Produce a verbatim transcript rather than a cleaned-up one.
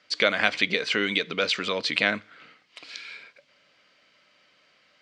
It's going to have to get through and get the best results you can.